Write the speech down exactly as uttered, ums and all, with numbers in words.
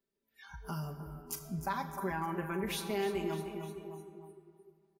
uh, background of understanding of